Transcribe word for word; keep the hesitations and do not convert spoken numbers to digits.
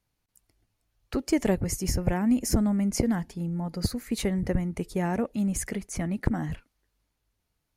Tutti e tre questi sovrani sono menzionati in modo sufficientemente chiaro in iscrizioni Khmer.